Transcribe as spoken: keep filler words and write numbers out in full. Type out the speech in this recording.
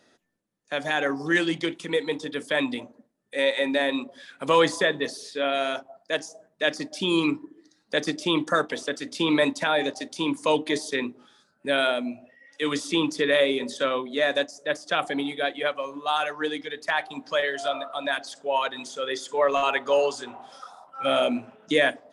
have had a really good commitment to defending. And, and then I've always said this, uh, that's, that's a team, that's a team purpose. That's a team mentality. That's a team focus. And um, it was seen today. And so, yeah, that's, that's tough. I mean, you got, you have a lot of really good attacking players on, on that squad. And so they score a lot of goals and um, yeah,